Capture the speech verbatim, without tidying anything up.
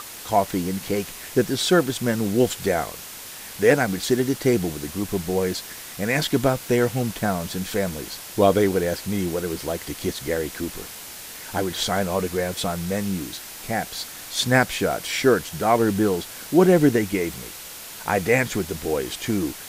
coffee, and cake that the servicemen wolfed down. Then I would sit at a table with a group of boys and ask about their hometowns and families, while they would ask me what it was like to kiss Gary Cooper. I would sign autographs on menus, caps, snapshots, shirts, dollar bills, whatever they gave me. I danced with the boys, too,